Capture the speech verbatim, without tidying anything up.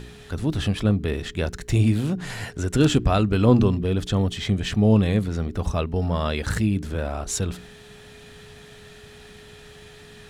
כתבו את השם שלהם בשגיאת כתיב. זה טריו שפעל בלונדון ב-אלף תשע מאות שישים ושמונה, וזה מתוך האלבום היחיד והסלף